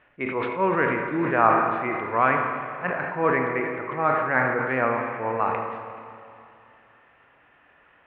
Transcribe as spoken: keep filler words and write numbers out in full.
It was already too dark to see to write, and accordingly the clerk rang the bell for lights.